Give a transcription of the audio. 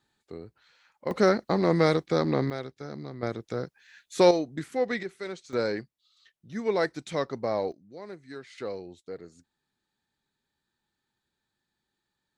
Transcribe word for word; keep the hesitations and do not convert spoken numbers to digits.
But okay, I'm not mad at that. I'm not mad at that. I'm not mad at that. So before we get finished today, you would like to talk about one of your shows that is